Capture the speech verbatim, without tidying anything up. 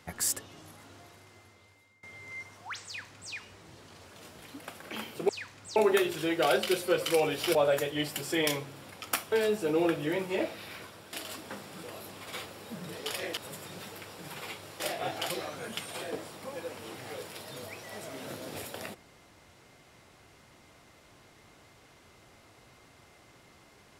next. So what we get you to do, guys, just first of all, is just while they get used to seeing us and all of you in here.